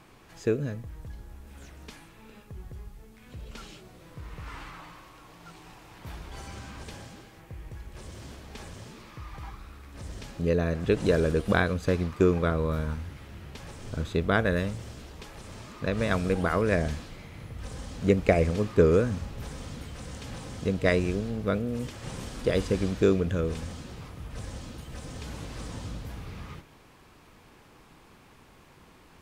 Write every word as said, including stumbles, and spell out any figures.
Sướng hả? Vậy là trước giờ là được ba con xe kim cương vào vào xịt bát rồi đấy. Đấy, mấy ông đem bảo là dân cày không có cửa, dân cày cũng vẫn chạy xe kim cương bình thường.